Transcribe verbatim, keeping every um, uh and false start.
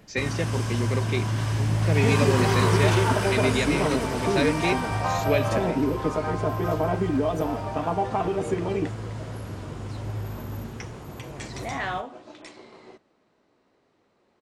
adolescencia, porque yo creo que nunca viví la adolescencia, ele diria mesmo, porque sabe o que? Suéltate. Essa terça-feira maravilhosa, mano. Tava mó calor a semana inteira. Now